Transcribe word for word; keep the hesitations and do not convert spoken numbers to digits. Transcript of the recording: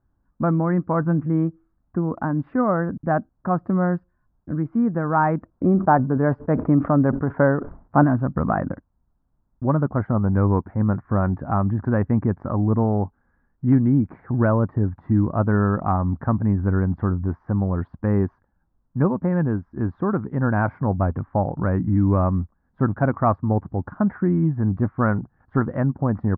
but more importantly, to ensure that customers receive the right impact that they're expecting from their preferred financial provider. One other question on the Novo payment front, um, just because I think it's a little unique relative to other um, companies that are in sort of this similar space. Novo Payment is is sort of international by default, right? You um, sort of cut across multiple countries and different sort of endpoints in your